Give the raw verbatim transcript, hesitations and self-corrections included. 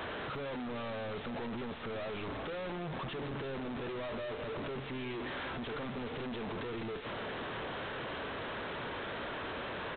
Lucrăm, sunt convins, să ajutăm cu ce putem în perioada asta, cu toții încercăm să ne strângem puterile